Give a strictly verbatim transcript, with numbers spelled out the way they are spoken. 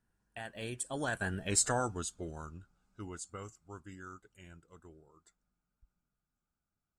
At age eleven, a star was born, who was both revered and adored.